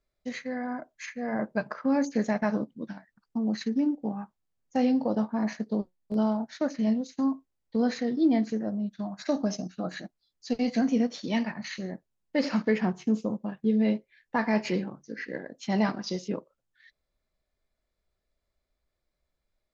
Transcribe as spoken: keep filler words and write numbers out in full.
其实是本科是在大陆读的，然后我是英国，在英国的话是读了硕士研究生，读的是一年制的那种授课型硕士，所以整体的体验感是非常非常轻松的，因为大概只有就是前两个学期有